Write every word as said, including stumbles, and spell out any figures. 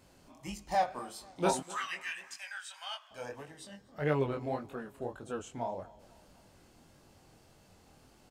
These peppers this, are really good. It tenders them up. Go ahead, what did you say? I got a little bit more than three or four because they're smaller.